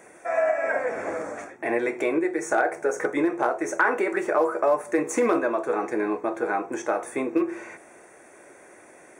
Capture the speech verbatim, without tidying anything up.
Eine Legende besagt, dass Kabinenpartys angeblich auch auf den Zimmern der Maturantinnen und Maturanten stattfinden.